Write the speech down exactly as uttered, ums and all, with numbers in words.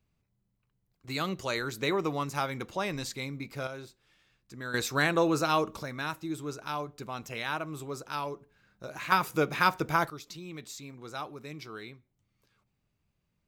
the young players, they were the ones having to play in this game because Demarius Randall was out, Clay Matthews was out, Devontae Adams was out. Uh, half the half the Packers team, it seemed, was out with injury.